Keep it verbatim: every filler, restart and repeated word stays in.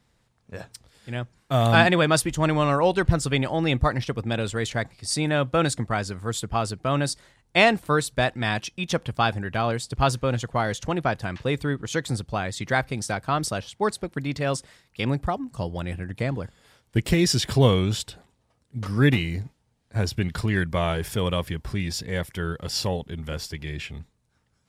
Yeah. You know? Um, uh, anyway, must be twenty-one or older. Pennsylvania only in partnership with Meadows Racetrack and Casino. Bonus comprised of a first deposit bonus and first bet match, each up to five hundred dollars. Deposit bonus requires twenty-five time playthrough. Restrictions apply. See DraftKings.com slash sportsbook for details. Gambling problem? Call one eight hundred gambler. The case is closed. Gritty has been cleared by Philadelphia police after assault investigation.